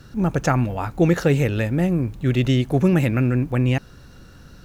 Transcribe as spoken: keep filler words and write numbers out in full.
มาประจำเหรอวะกูไม่เคยเห็นเลยแม่งอยู่ดีๆกูเพิ่งมาเห็นมันวันนี้